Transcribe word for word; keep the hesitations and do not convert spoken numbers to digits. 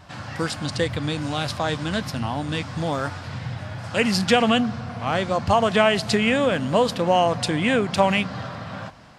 First mistake I made in the last five minutes, and I'll make more. Ladies and gentlemen, I apologize to you, and most of all to you, Tony.